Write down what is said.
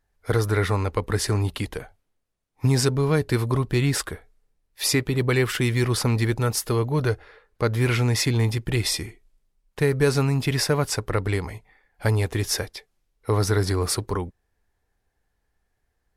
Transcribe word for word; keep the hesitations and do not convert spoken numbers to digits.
— раздраженно попросил Никита. «Не забывай, ты в группе риска. Все переболевшие вирусом девятнадцатого года подвержены сильной депрессии. Ты обязан интересоваться проблемой, а не отрицать», — возразила супруга.